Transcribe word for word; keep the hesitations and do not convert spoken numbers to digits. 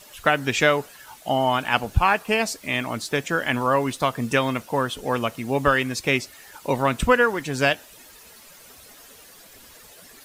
subscribe to the show on Apple Podcasts and on Stitcher. And we're always talking Dylan, of course, or Lucky Wilbury in this case, over on Twitter, which is at